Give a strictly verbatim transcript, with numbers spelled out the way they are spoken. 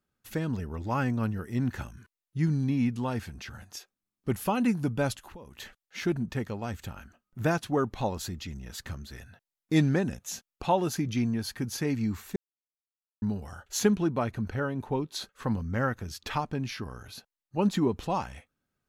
family relying on your income, you need life insurance. But finding the best quote shouldn't take a lifetime. That's where Policy Genius comes in. In minutes, Policy Genius could save you fifty percent or more simply by comparing quotes from America's top insurers. Once you apply,